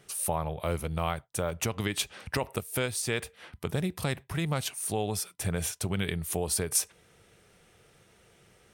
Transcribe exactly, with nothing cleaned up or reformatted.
final overnight. Uh, Djokovic dropped the first set, but then he played pretty much flawless tennis to win it in four sets.